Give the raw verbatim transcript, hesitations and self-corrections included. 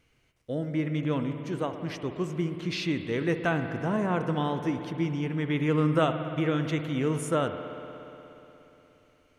on bir milyon üç yüz altmış dokuz bin kişi devletten gıda yardımı aldı iki bin yirmi bir yılında. Bir önceki yılsa